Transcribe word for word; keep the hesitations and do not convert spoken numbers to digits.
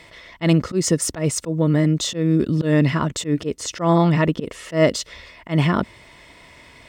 an inclusive space for women to learn how to get strong, how to get fit, and how